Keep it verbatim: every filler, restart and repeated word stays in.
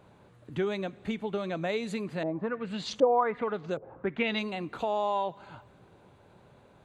doing people doing amazing things. And it was a story, sort of the beginning and call